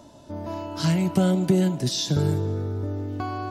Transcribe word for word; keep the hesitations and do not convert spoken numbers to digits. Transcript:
海半边的山，